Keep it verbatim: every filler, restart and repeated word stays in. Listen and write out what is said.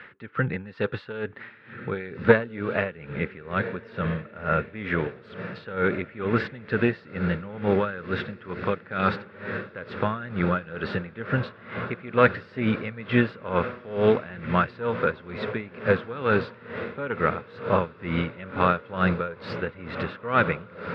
different in this episode. We're value adding, if you like, with some uh, visuals. So if you're listening to this in the normal way of listening to a podcast, that's fine, you won't notice any difference. If you'd like to see images of Paul and myself as we speak, as well as photographs of the Empire flying boats that he's describing,